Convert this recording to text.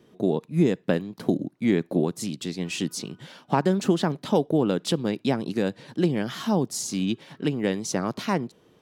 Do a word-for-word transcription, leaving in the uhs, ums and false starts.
国越本土越国际这件事情，华灯初上透过了这么样一个令人好奇、令人想要探